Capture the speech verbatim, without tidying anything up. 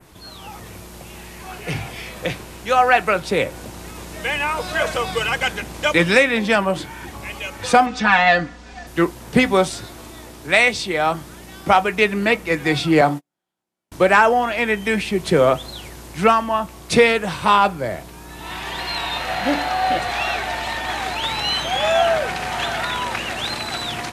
You all right, Brother Ted? Man, I don't feel so good. I got the double... Ladies and gentlemen, sometime the peoples last year probably didn't make it this year, but I want to introduce you to drummer Ted Harvey.